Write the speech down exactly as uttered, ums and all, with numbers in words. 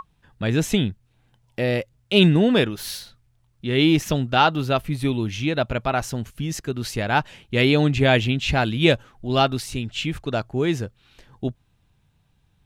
Mas assim, é, em números, e aí são dados da fisiologia, da preparação física do Ceará, e aí é onde a gente alia o lado científico da coisa,